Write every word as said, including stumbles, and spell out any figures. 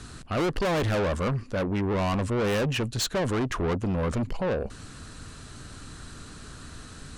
I replied, however, that we were on a voyage of discovery toward the northern pole.